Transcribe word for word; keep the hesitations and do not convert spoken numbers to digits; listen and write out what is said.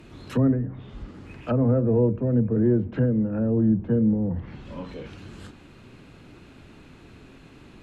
twenty. I don't have the whole twenty, but here's ten. I owe you ten more. Okay.